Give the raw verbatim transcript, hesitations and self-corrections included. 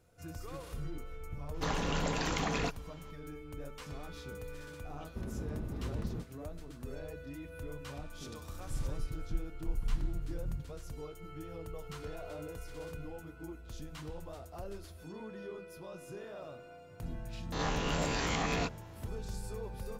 Das Gefühl, Pause, Funkel in der Tasche, achtzehn, reich und drunk und ready für Matsche. Ostdeutsche Duftjugend, was wollten wir noch mehr? Alles von Nome, Gucci, Noma, alles fruity und zwar sehr. Frisches Obst und